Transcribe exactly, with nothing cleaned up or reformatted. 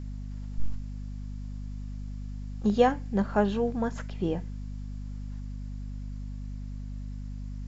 Я нахожу в Москве.